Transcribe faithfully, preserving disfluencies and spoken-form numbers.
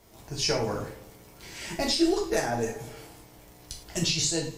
to show her. And she looked at it, and she said,